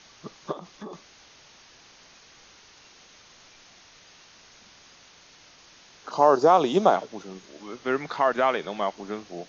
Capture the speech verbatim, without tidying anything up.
卡尔加里买护身符，为为什么卡尔加里能买护身符？